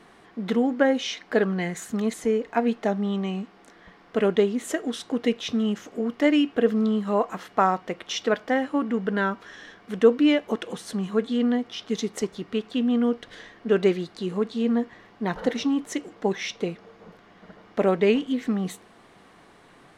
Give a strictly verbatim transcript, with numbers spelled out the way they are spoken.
Drůbež, krmné směsi a vitamíny. Prodej se uskuteční v úterý prvního a v pátek čtvrtého dubna v době od osmi hodin čtyřicet pět minut do devíti hodin na tržnici u pošty. Prodej i v místě